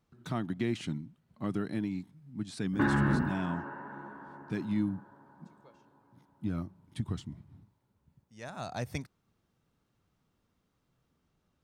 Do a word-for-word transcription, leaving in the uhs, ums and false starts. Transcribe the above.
congregation, are there any, would you say, ministries now that you, yeah, two questions. Yeah, I think